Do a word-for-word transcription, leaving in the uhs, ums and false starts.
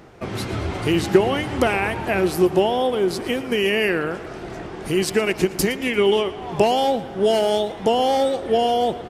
He's going back as the ball is in the air. He's going to continue to look. Ball, wall, ball, wall.